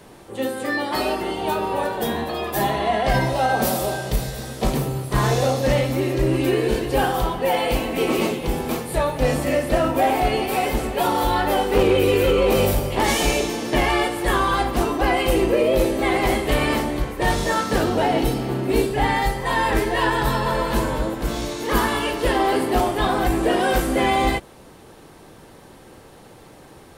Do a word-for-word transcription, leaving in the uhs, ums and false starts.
Just remind me of what you had love. I don't blame you, you don't blame me. So this is the way it's gonna be. Hey, that's not the way we planned it. That's not the way we planned our love. I just don't understand.